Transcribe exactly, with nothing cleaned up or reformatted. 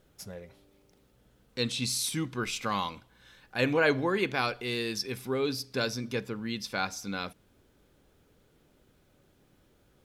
Fascinating. And she's super strong. And what I worry about is if Rose doesn't get the reads fast enough,